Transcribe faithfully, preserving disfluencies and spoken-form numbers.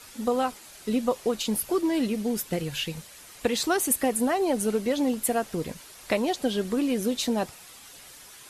была либо очень скудной, либо устаревшей. Пришлось искать знания в зарубежной литературе. Конечно же, были изучены